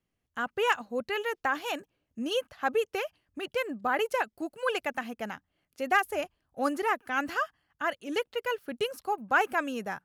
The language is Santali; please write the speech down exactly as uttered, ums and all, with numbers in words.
ᱟᱯᱮᱭᱟᱜ ᱦᱳᱴᱮᱞ ᱨᱮ ᱛᱟᱦᱮᱱ ᱱᱤᱛ ᱦᱟᱹᱵᱤᱡᱛᱮ ᱢᱤᱫᱴᱟᱝ ᱵᱟᱹᱲᱤᱡᱟᱜ ᱠᱩᱠᱢᱩ ᱞᱮᱠᱟ ᱛᱟᱦᱮᱸ ᱠᱟᱱᱟ ᱪᱮᱫᱟᱜ ᱥᱮ ᱚᱸᱡᱽᱨᱟ ᱠᱟᱸᱫᱦᱟ ᱟᱨ ᱤᱞᱮᱠᱴᱨᱤᱠᱮᱞ ᱯᱷᱤᱴᱤᱝᱥ ᱠᱚ ᱵᱟᱭ ᱠᱟᱹᱢᱤ ᱮᱫᱟ ᱾